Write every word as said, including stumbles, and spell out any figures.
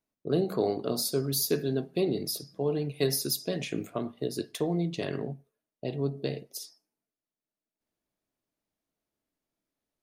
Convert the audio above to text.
Lincoln also received an opinion supporting his suspension from his Attorney General, Edward Bates.